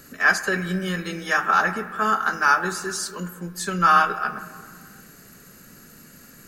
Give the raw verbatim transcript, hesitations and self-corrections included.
In erster Linie lineare Algebra, Analysis und Funktionalanalyse.